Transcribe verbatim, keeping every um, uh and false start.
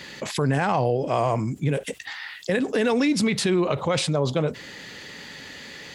for now, um, you know, and it, and it leads me to a question that was going to